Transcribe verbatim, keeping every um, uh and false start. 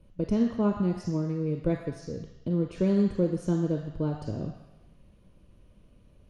By ten o'clock next morning we had breakfasted, and were trailing toward the summit of the plateau.